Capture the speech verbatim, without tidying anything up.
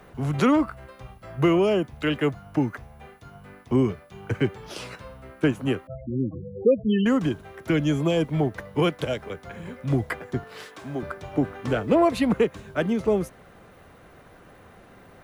Вдруг бывает только пук. О. То есть нет. Кто не любит, кто не знает мук. Вот так вот. Мук. Мук. Пук. Да. Ну, в общем, одним словом,